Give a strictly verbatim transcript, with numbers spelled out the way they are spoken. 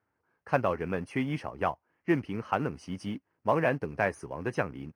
看到人们缺医少药，任凭寒冷袭击，茫然等待死亡的降临，